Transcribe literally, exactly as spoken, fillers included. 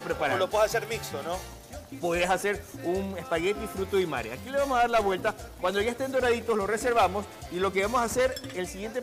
preparar. O lo puedes hacer mixto, ¿no? Puedes hacer un espagueti fruto di mare. Aquí le vamos a dar la vuelta. Cuando ya estén doraditos los reservamos y lo que vamos a hacer, el siguiente